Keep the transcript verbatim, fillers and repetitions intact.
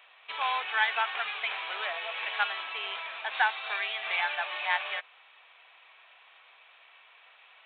People drive up from Saint Louis to come and see a South Korean band that we had here.